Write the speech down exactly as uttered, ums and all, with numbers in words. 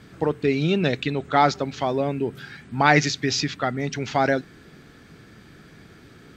proteína, que no caso estamos falando mais especificamente um farelo